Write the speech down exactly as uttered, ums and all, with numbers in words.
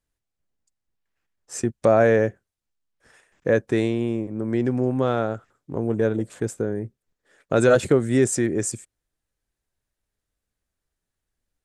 Se pá, é. É, tem no mínimo uma, uma mulher ali que fez também. Mas eu acho que eu vi esse, esse